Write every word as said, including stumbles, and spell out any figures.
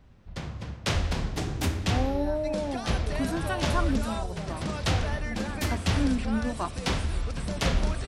오, 그 술장이 참 괜찮은 것 같다. 같은 종류가.